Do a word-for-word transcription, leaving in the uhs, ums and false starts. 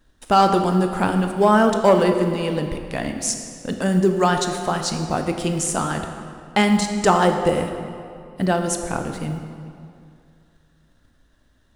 Father won the crown of Wild Olive in the Olympic Games, and earned the right of fighting by the king's side, and died there, and I was proud of him.